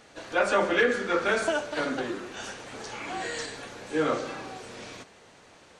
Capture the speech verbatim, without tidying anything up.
That's how flimsy the test can be. You know.